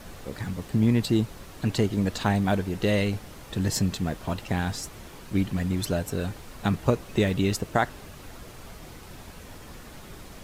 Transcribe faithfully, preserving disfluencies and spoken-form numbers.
Ocampo community and taking the time out of your day to listen to my podcast, read my newsletter, and put the ideas to practice.